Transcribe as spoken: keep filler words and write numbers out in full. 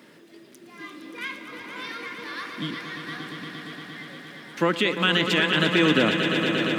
Project manager and a builder.